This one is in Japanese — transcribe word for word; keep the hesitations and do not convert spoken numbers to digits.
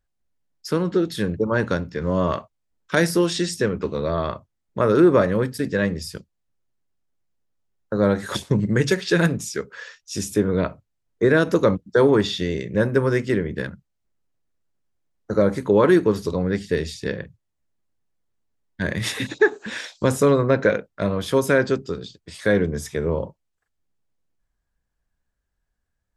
その途中の出前館っていうのは、配送システムとかが、まだ Uber に追いついてないんですよ。だから結構めちゃくちゃなんですよ、システムが。エラーとかめっちゃ多いし、何でもできるみたいな。だから結構悪いこととかもできたりして、はい。まあ、その、なんか、あの、詳細はちょっと控えるんですけど、